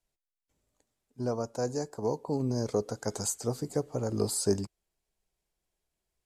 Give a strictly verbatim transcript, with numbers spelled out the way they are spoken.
La batalla acabó con una derrota catastrófica para los selúcidas.